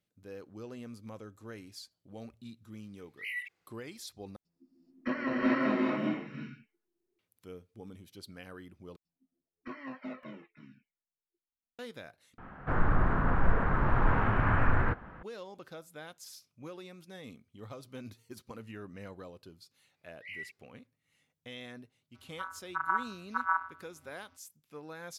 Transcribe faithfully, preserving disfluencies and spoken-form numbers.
that William's mother, Grace, won't eat green yogurt. Grace will not... The woman who's just married William... say that. Will, because that's William's name. Your husband is one of your male relatives at this point. And you can't say green because that's the last